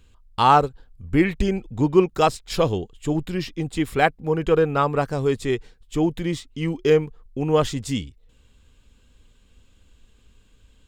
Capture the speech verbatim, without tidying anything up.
R built in Google কাস্টসহ চৌত্রিশ ইঞ্চি flat মনিটরের নাম রাখা হয়েছে চৌত্রিশ ইউ এম ঊনআশি জি